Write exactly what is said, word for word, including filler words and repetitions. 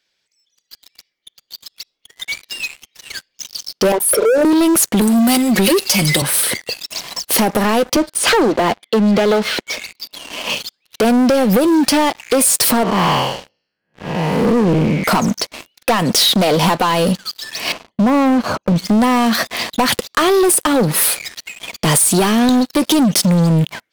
Der Frühlingsblumenblütenduft verbreitet Zauber in der Luft, denn der Winter ist vorbei, kommt ganz schnell herbei. Nach und nach wacht alles auf, das Jahr beginnt nun